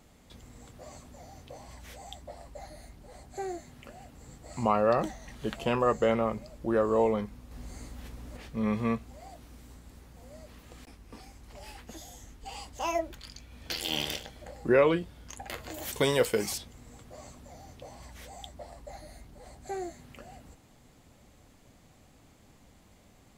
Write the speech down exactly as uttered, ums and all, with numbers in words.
Myra, the camera been on. We are rolling. Mm-hmm. Really? Clean your face.